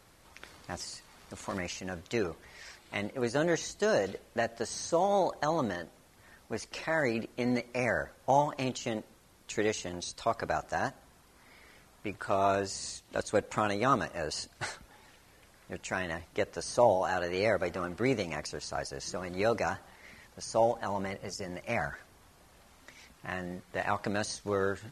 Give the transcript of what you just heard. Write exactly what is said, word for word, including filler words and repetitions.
That's the formation of dew. And it was understood that the soul element was carried in the air. All ancient traditions talk about that because that's what pranayama is. You're trying to get the soul out of the air by doing breathing exercises. So in yoga, the soul element is in the air. And the alchemists were